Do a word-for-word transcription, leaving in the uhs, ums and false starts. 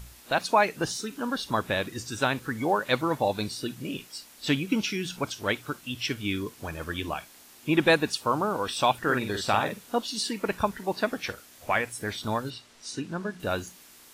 That's why the Sleep Number Smart Bed is designed for your ever-evolving sleep needs, so you can choose what's right for each of you whenever you like. Need a bed that's firmer or softer on either side? Helps you sleep at a comfortable temperature, quiets their snores? Sleep Number does